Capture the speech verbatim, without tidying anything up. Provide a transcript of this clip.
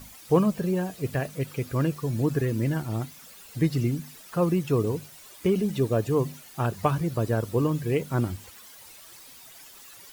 ᱯᱚᱱᱚᱛ ᱨᱮᱭᱟᱜ ᱮᱴᱟᱜ ᱮᱴᱠᱮᱴᱚᱬᱮ ᱠᱚ ᱢᱩᱫᱽᱨᱮ ᱢᱮᱱᱟᱜᱼᱟ ᱵᱤᱡᱽᱞᱤ, ᱠᱟᱹᱣᱰᱤ ᱡᱳᱲᱳ, ᱴᱮᱞᱤ ᱡᱳᱜᱟᱡᱳᱜᱽ ᱟᱨ ᱵᱟᱦᱨᱮ ᱵᱟᱡᱟᱨ ᱵᱚᱞᱚᱱ ᱨᱮ ᱟᱱᱟᱴ ᱾